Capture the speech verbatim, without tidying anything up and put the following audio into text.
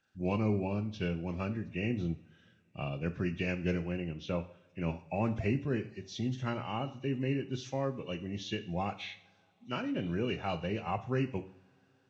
one oh one to one hundred games, and uh, they're pretty damn good at winning them. So, you know, on paper, it, it seems kind of odd that they've made it this far, but like when you sit and watch, not even really how they operate, but